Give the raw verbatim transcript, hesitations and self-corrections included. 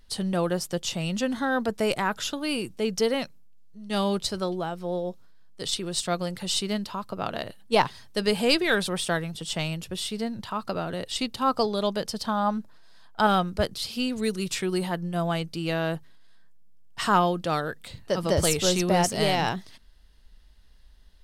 to notice the change in her, but they actually, they didn't know to the level that she was struggling because she didn't talk about it. Yeah. The behaviors were starting to change, but she didn't talk about it. She'd talk a little bit to Tom, um, but he really, truly had no idea how dark that of a place was she bad. was in. Yeah.